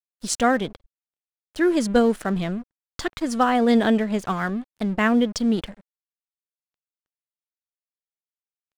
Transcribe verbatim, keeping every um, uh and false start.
He started, threw his bow from him, tucked his violin under his arm, and bounded to meet her.